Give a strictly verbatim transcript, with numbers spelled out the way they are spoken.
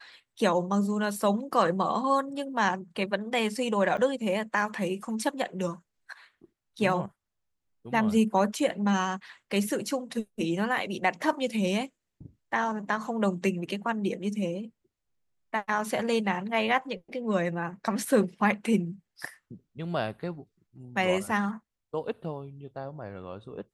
Kiểu mặc dù là sống cởi mở hơn nhưng mà cái vấn đề suy đồi đạo đức như thế là tao thấy không chấp nhận được. Đúng rồi, Kiểu đúng làm rồi. gì có chuyện mà cái sự chung thủy nó lại bị đặt thấp như thế ấy. Tao tao không đồng tình với cái quan điểm như thế. Tao sẽ lên án gay gắt những cái người mà cắm sừng ngoại tình. Nhưng mà cái vụ- Mày gọi thấy là sao? số ít thôi, như tao với mày là gọi là số ít.